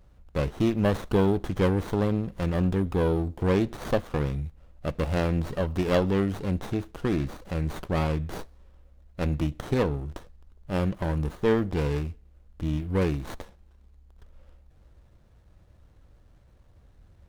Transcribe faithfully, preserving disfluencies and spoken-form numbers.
that he must go to Jerusalem and undergo great suffering at the hands of the elders and chief priests and scribes, and be killed, and on the third day be raised.